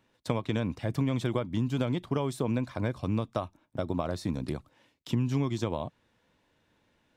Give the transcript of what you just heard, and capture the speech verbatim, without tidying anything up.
정확히는 대통령실과 민주당이 돌아올 수 없는 강을 건넜다라고 말할 수 있는데요. 김중호 기자와